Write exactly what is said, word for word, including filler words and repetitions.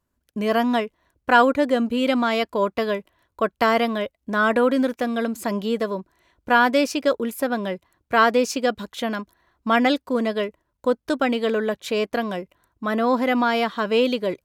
നിറങ്ങൾ, പ്രൗഢഗംഭീരമായ കോട്ടകൾ, കൊട്ടാരങ്ങൾ, നാടോടിനൃത്തങ്ങളും സംഗീതവും, പ്രാദേശിക ഉത്സവങ്ങൾ, പ്രാദേശിക ഭക്ഷണം, മണൽക്കൂനകൾ, കൊത്തുപണികളുള്ള ക്ഷേത്രങ്ങൾ, മനോഹരമായ ഹവേലികൾ